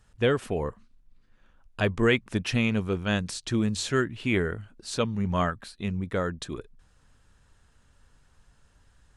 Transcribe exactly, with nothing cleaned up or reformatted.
Therefore, I break the chain of events to insert here some remarks in regard to it.